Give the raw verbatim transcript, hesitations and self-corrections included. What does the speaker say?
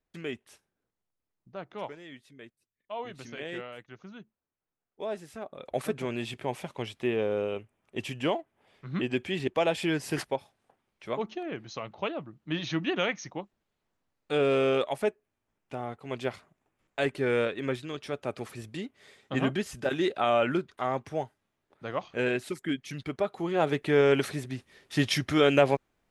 Ultimate. Tu D'accord. connais Ultimate? Ah oui, bah c'est avec, euh, Ultimate. avec le frisbee. Ouais, c'est ça. En fait, Ok. j'en ai, j'ai pu en faire quand j'étais euh, étudiant. Et Mhm. depuis, j'ai pas lâché le- ce sport. Tu vois? Ok, mais c'est incroyable. Mais j'ai oublié la règle, c'est quoi? Euh, en fait, t'as, comment dire? Avec, euh, imaginons, tu vois, t'as ton frisbee. Et le Uhum. but, c'est d'aller à, l'autre- à un point. D'accord. Euh, sauf que tu ne peux pas courir avec euh, le frisbee. Si tu peux un avantage.